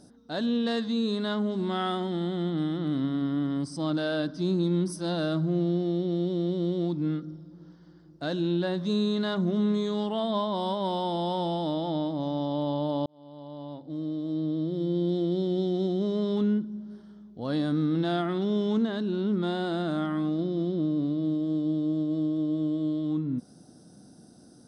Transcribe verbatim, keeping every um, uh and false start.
الذين هم عن صلاتهم ساهون الذين هم يراءون ويمنعون الماعون